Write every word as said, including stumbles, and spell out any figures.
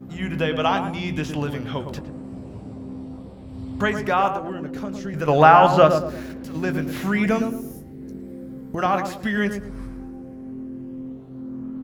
you today, but I need this living hope today. Praise God that we're in a country that allows us to live in freedom. We're not experiencing